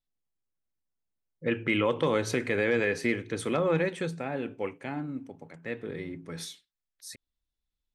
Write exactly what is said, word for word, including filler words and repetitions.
El piloto es el que debe de decir, de su lado derecho está el volcán Popocatépetl y pues